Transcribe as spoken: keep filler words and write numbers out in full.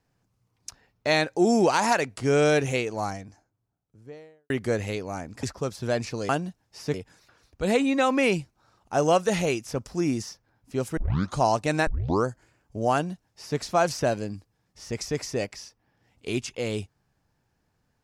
And, ooh, I had a good hate line. Very good hate line. These clips eventually. But, hey, you know me. I love the hate, so please feel free to call. Again, that number, one six five seven, six six six, H A